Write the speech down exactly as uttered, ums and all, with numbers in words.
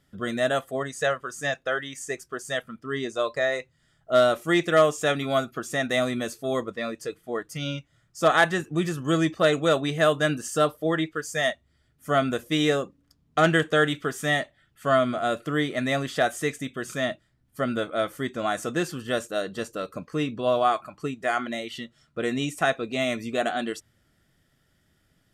Bring that up, forty-seven percent, thirty-six percent from three is okay. Uh, free throws, seventy-one percent. They only missed four, but they only took fourteen. So I just we just really played well. We held them to sub forty percent from the field, under thirty percent from uh, three, and they only shot sixty percent from the uh, free throw line. So this was just a, just a complete blowout, complete domination. But in these type of games, you got to understand